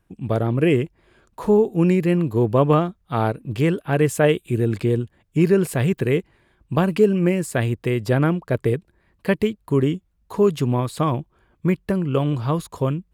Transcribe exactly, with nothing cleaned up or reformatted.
ᱵᱟᱨᱟᱢ ᱨᱮ ᱠᱷᱳ ᱩᱱᱤ ᱨᱮᱱ ᱜᱚᱼᱵᱟᱵᱟ ᱟᱨ ᱜᱮᱞᱟᱨᱮᱥᱟᱭ ᱤᱨᱟᱹᱞᱜᱮᱞ ᱤᱨᱟᱹᱞ ᱥᱟᱹᱦᱤᱛ ᱨᱮ ᱵᱟᱨᱜᱮᱞ ᱢᱮ ᱥᱟᱹᱦᱤᱛ ᱮ ᱡᱟᱱᱟᱢ ᱠᱟᱛᱮᱫ ᱠᱟᱹᱴᱤᱡ ᱠᱩᱲᱤ ᱠᱷᱳ ᱡᱩᱢᱟᱭ ᱥᱟᱣ ᱢᱤᱫᱴᱟᱝ ᱞᱚᱝᱦᱟᱣᱩᱥ ᱠᱷᱚᱱ